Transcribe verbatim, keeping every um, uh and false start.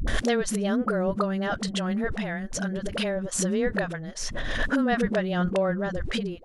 There was the young girl going out to join her parents under the care of a severe governess, whom everybody on board rather pitied